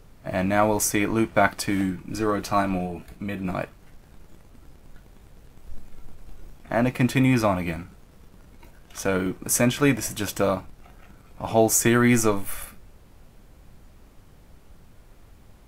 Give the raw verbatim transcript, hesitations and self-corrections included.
And now we'll see it loop back to zero time or midnight. And it continues on again. So essentially this is just a, a whole series of